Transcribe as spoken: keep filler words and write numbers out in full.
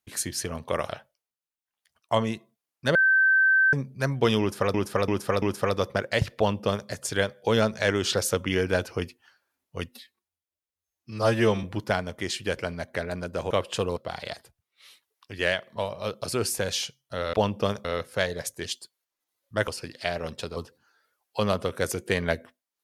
iksz ipszilon karral. Ami nem, nem bonyolult feladat, feladat, feladat, feladat, mert egy ponton egyszerűen olyan erős lesz a buildet, hogy, hogy nagyon butának és ügyetlennek kell lenned, ahol kapcsoló pályát. Ugye az összes ponton fejlesztést meg az, hogy elroncsad, onnantól kezdve tényleg